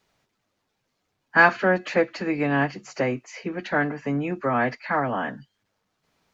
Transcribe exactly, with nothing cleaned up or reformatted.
After a trip to the United States, he returned with a new bride, Caroline.